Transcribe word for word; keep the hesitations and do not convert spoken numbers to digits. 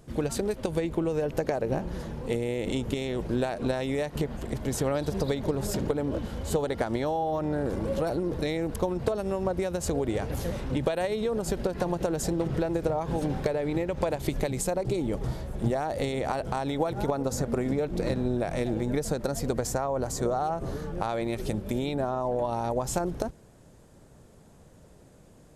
circulación de estos vehículos de alta carga eh, y que la, la idea es que principalmente estos vehículos circulen sobre camión, real, eh, con todas las normativas de seguridad. Y para ello, ¿no es cierto?, estamos estableciendo un plan de trabajo con Carabineros para fiscalizar aquello. Ya eh, al, al igual que cuando se prohibió el, el ingreso de tránsito pesado a la ciudad, a Avenida Argentina o a Agua Santa.